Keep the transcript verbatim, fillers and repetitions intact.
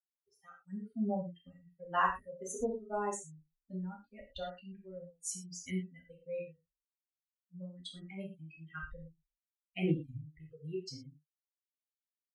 It was that wonderful moment when, for lack of a visible horizon, the not yet darkened world seems infinitely greater. A moment when anything can happen, anything be believed in.